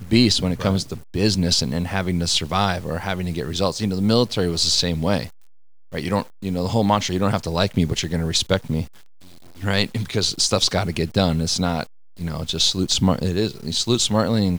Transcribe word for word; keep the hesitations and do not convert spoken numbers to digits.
beast when it right. comes to business and, and having to survive or having to get results. You know, the military was the same way, right? You don't, you know, the whole mantra, you don't have to like me, but you're going to respect me, right? Because stuff's got to get done. It's not, you know, just salute smart. It is. You salute smartly and